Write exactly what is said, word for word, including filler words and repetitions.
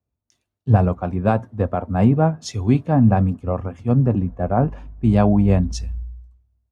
La localidad de Parnaíba se ubica en la microrregión del Litoral piauiense.